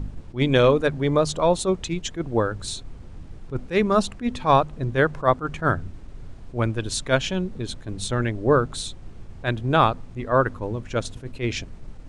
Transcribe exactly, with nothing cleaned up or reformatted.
We know that we must also teach good works, but they must be taught in their proper turn, when the discussion is concerning works and not the article of justification.